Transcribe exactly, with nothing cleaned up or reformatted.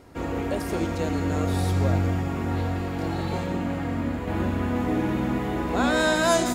Esto ijana na swa.